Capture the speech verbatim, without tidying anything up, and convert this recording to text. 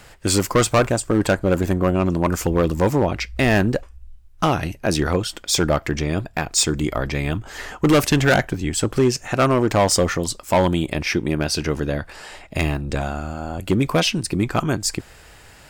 This is, of course, a podcast where we talk about everything going on in the wonderful world of Overwatch, and I, as your host, Sir Doctor J M, at Sir D R J M, would love to interact with you. So please head on over to all socials, follow me, and shoot me a message over there. And uh, give me questions, give me comments. Give...